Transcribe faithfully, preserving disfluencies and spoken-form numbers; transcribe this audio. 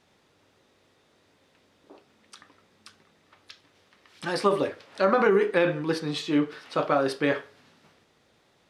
It's lovely. I remember um, listening to you talk about this beer.